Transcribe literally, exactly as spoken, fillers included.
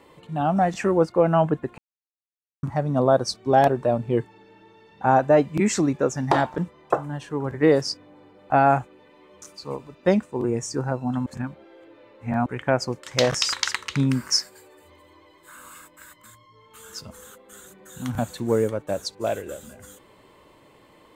Okay, now I'm not sure what's going on with the camera. I'm having a lot of splatter down here. Uh, that usually doesn't happen. I'm not sure what it is. Uh, so, but thankfully, I still have one of them. Yeah, Picasso tests paints. So, I don't have to worry about that splatter down there.